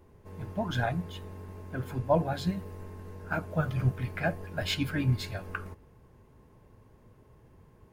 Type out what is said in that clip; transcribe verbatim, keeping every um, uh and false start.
En pocs anys, el futbol base ha quadruplicat la xifra inicial.